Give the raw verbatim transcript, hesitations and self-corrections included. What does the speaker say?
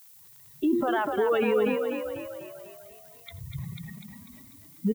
e para apoio de